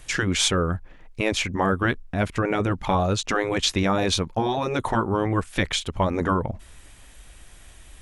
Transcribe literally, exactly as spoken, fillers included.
"True, sir," answered Margaret, after another pause, during which the eyes of all in the courtroom were fixed upon the girl.